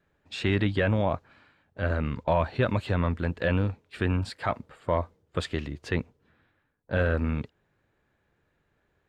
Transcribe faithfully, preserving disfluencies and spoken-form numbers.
sjette januar, øhm, og her markerer man blandt andet kvindens kamp for forskellige ting. Øhm,